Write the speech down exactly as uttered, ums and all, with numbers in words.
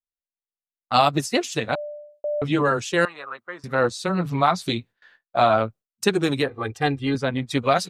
Uh, it's interesting. If you were sharing it like crazy, if I was serving philosophy, uh, typically we get like ten views on YouTube last